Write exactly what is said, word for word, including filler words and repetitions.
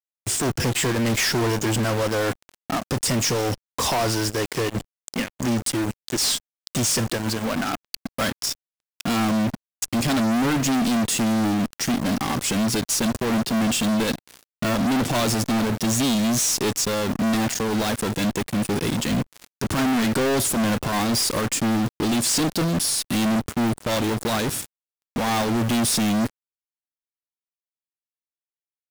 full picture to make sure that there's no other uh, potential causes that could, you know, lead to this, these symptoms and whatnot. Right. Um, and kind of merging into treatment options, it's important to mention that uh, menopause is not a disease, it's a natural life event that comes with aging. The primary goals for menopause are to relieve symptoms and improve quality of life while reducing